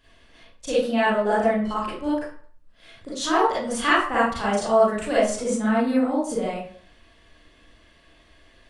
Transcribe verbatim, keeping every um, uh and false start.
Taking out a leathern pocketbook. The child that was half-baptized Oliver Twist is nine years old today.